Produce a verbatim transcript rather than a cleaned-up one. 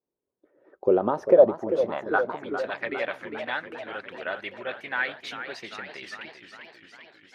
Con la maschera di Pulcinella comincia la carriera fulminante e duratura dei burattinai cinque seicenteschi.